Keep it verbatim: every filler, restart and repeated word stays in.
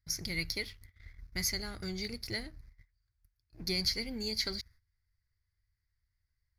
yapması gerekir. Mesela öncelikle gençlerin niye çalış